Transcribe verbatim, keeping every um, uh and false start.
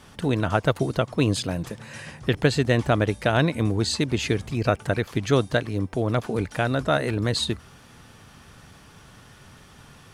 tu in-naħa fuq ta' Queensland. Il-President Amerikan imwissi biex jirtira t-tariffi ġodda li impona fuq il-Kanada, il-Messiku